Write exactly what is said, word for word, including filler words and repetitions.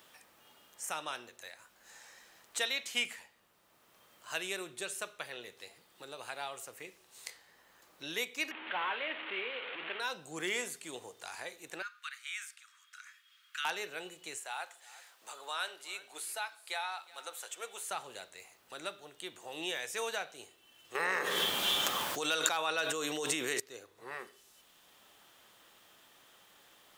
सामान्यतया। चलिए ठीक है, हरियर उज्जर सब पहन लेते हैं, मतलब हरा और सफ़ेद, लेकिन काले से इतना गुरेज क्यों होता है, इतना परहेज क्यों होता है? काले रंग के साथ भगवान जी गुस्सा क्या, मतलब सच में गुस्सा हो जाते हैं, मतलब उनकी भौंगियाँ ऐसे हो जाती हैं, वो ललका वाला जो इमोजी भेजते हैं,